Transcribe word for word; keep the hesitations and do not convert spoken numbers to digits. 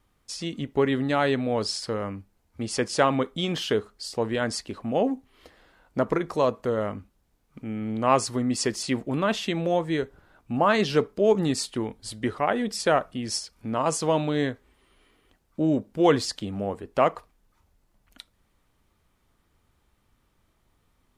ці і порівняємо з місяцями інших слов'янських мов, наприклад, назви місяців у нашій мові майже повністю збігаються із назвами у польській мові, так?